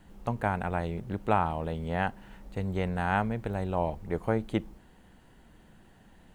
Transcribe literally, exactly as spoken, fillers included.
ต้องการอะไรหรือเปล่าอะไรเงี้ยใจเย็นนะไม่เป็นไรหรอกเดี๋ยวค่อยคิด